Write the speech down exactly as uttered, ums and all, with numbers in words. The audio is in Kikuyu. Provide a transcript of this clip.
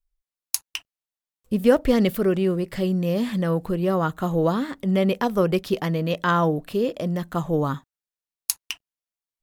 Ethiopia nĩ bũrũri ũĩkaine na ũkũria wa kahũa na nĩ athondeki anene a ũkĩ na kahũa.